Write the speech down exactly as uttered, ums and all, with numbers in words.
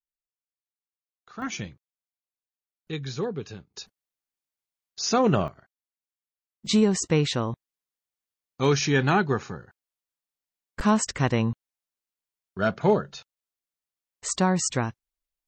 crushing, exorbitant, sonar, geospatial, oceanographer, cost-cutting, rapport, starstruck.